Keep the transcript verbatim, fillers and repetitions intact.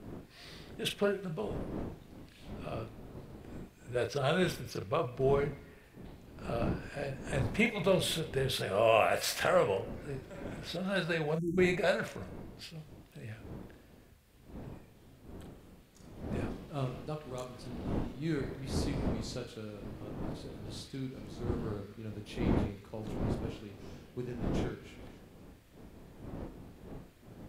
Just put it in the book. Uh, that's honest, it's above board. Uh, and, and people don't sit there and say, oh, that's terrible. They, sometimes they wonder where you got it from. So, yeah. Yeah. Um, Doctor Robinson, you you seem to be such a, a, an astute observer of you know the changing culture, especially within the church.